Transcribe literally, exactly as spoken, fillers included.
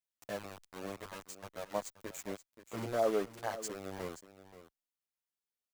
and when it has like a muscle issues, but you're not really taxing your knees.